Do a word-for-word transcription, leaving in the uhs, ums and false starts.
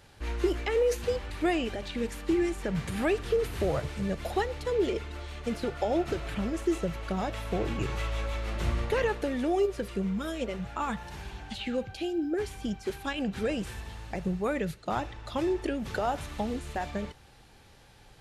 We earnestly pray that you experience a breaking forth in a quantum leap into all the promises of God for you. Gird up the loins of your mind and heart as you obtain mercy to find grace by the word of God coming through God's own servant,